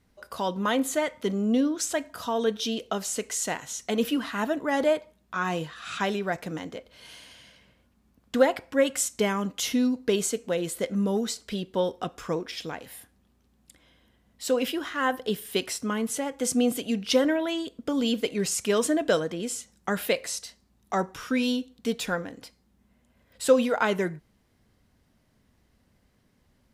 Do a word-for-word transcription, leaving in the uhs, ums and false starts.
called Mindset, The New Psychology of Success. And if you haven't read it, I highly recommend it. Dweck breaks down two basic ways that most people approach life. So if you have a fixed mindset, this means that you generally believe that your skills and abilities are fixed, are predetermined. So you're either